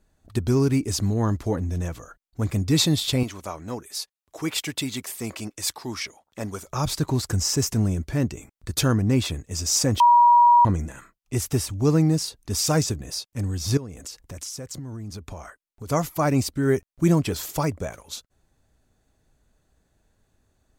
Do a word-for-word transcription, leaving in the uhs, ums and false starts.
Debility is more important than ever. When conditions change without notice, quick strategic thinking is crucial. And with obstacles consistently impending, determination is essential in overcoming them. It's this willingness, decisiveness, and resilience that sets Marines apart. With our fighting spirit, we don't just fight battles.